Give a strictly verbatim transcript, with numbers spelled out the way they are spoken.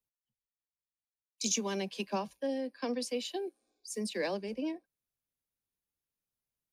Did you want to kick off the conversation since you're elevating it?